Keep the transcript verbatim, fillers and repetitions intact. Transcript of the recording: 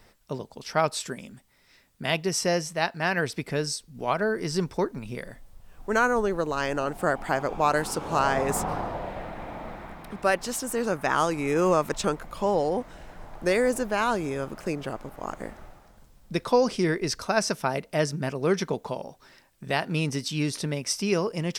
a local trout stream. Magda says that matters because water is important here. We're not only relying on for our private water supplies, but just as there's a value of a chunk of coal, there is a value of a clean drop of water. The coal here is classified as metallurgical coal. That means it's used to make steel in a